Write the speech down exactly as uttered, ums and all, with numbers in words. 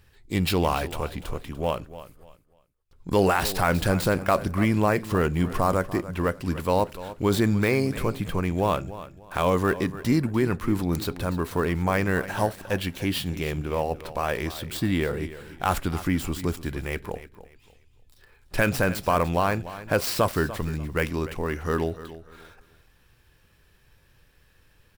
in July twenty twenty-one. The last time Tencent got the green light for a new product it directly developed was in May twenty twenty-one. However, it did win approval in September for a minor health education game developed by a subsidiary after the freeze was lifted in April. Tencent's bottom line has suffered from the regulatory hurdle.